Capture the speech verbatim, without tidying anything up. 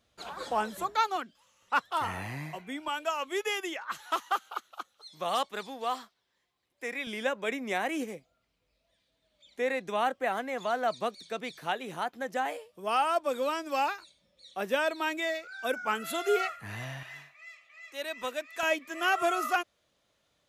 पाँच सौ का नोट अभी मांगा अभी दे दिया। वाह प्रभु वाह, तेरी लीला बड़ी न्यारी है। तेरे द्वार पे आने वाला भक्त कभी खाली हाथ न जाए। वाह भगवान वाह, हजार मांगे और पाँच सौ दिए। तेरे भगत का इतना भरोसा।